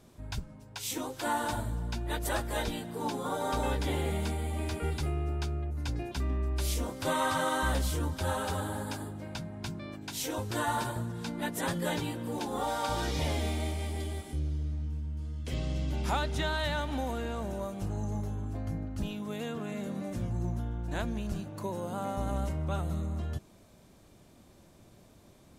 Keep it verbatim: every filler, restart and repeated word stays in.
Shuka, nataka nikuone. Shuka, shuka, shuka, nataka nikuone. Haja ya moyo wangu ni wewe Mungu, nami niko hapa.